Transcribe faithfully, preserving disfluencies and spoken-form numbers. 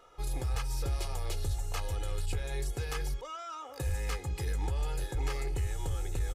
What's my sauce? All I know is Drake's this.